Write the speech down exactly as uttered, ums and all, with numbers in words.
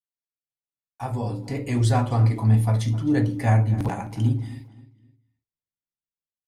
A volte è usato anche come farcitura di carni volatili